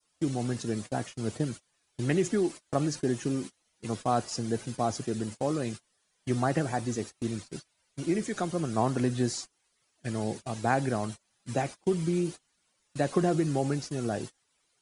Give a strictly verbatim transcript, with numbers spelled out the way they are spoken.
few moments of interaction with him. And many of you from the spiritual, you know, paths and different paths that you've been following, you might have had these experiences. And even if you come from a non-religious, you know, uh, background, that could be, that could have been moments in your life